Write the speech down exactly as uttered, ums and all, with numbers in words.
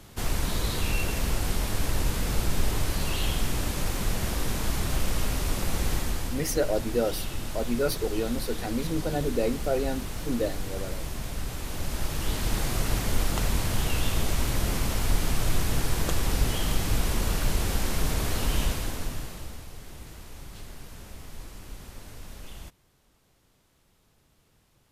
مثل آدیداس آدیداس اقیانوس رو تمیز میکند و در این فرآیند پول در میآورد.